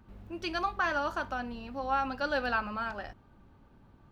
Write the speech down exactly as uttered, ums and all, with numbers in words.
จริงๆก็ต้องไปแล้วค่ะตอนนี้เพราะว่ามันก็เลยเวลามามากเลย